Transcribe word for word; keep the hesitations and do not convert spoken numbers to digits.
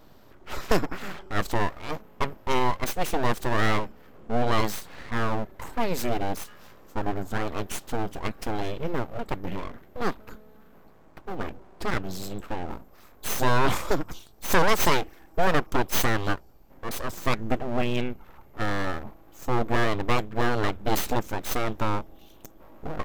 after, uh, uh, especially after I realized how crazy it is for the Divine Edge tool to actually, you know, look at me here, look, oh my god, this is incredible. So, so let's say we want to put some uh, effect bit rain uh, foreground and the background like this, for example. Well,